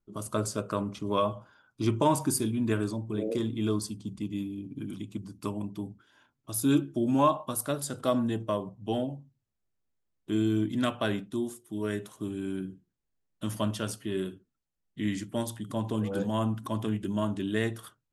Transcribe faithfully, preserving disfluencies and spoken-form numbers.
Pascal Siakam, tu vois. Je pense que c'est l'une des raisons pour lesquelles il a aussi quitté les- l'équipe de Toronto. Parce que pour moi, Pascal Siakam n'est pas bon. Euh, il n'a pas l'étoffe pour être euh, un franchise player. Et je pense que quand on lui Ouais. demande, quand on lui demande de l'être,